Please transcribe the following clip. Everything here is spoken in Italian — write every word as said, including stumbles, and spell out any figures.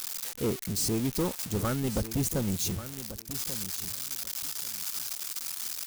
e in seguito Giovanni Battista Amici.